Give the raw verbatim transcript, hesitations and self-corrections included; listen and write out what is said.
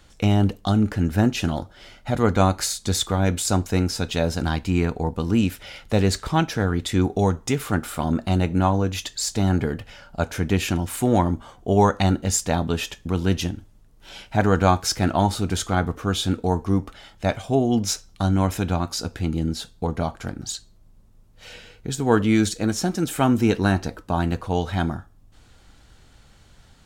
and unconventional. Heterodox describes something such as an idea or belief that is contrary to or different from an acknowledged standard, a traditional form, or an established religion. Heterodox can also describe a person or group that holds unorthodox opinions or doctrines. Here's the word used in a sentence from The Atlantic by Nicole Hammer.